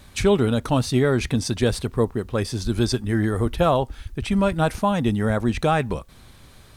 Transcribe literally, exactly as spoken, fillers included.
children, a concierge can suggest appropriate places to visit near your hotel that you might not find in your average guidebook.